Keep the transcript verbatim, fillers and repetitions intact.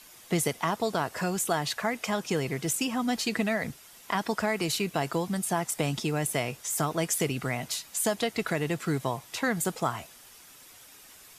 Visit apple.co slash card calculator to see how much you can earn. Apple Card issued by Goldman Sachs Bank U S A, Salt Lake City branch. Subject to credit approval. Terms apply.